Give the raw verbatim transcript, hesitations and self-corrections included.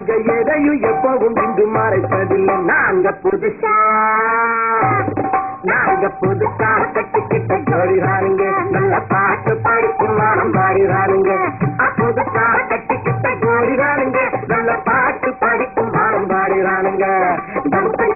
எதையும் எப்பவும் இன்று மறைப்பதில்லை. நாங்க புதுசா நாங்க புதுசா கட்டிக்கிட்ட ஜோடிதானுங்க. நல்ல பாட்டு படிக்கும் மனம் பாடிதானுங்க. புதுசா கட்டிக்கிட்ட ஜோடிதானுங்க. நல்ல பாட்டு படிக்கும் மனம் பாடிதானுங்க.